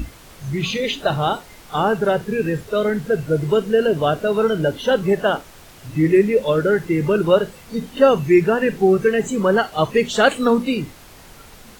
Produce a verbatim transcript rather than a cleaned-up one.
विशेषतः आज रात्री रेस्टॉरंटचं गजबजलेलं वातावरण लक्षात घेता दिलेली ऑर्डर टेबलवर इतक्या वेगाने पोहोचण्याची मला अपेक्षाच नव्हती.